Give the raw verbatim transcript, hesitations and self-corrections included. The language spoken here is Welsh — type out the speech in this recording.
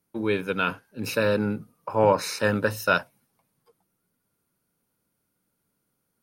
tywydd yna yn lle'n holl hen bethau.